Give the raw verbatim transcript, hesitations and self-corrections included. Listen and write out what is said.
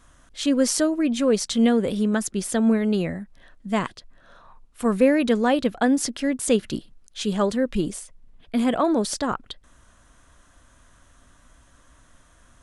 She was so rejoiced to know that he must be somewhere near, that, for very delight of unsecured safety, she held her peace, and had almost stopped.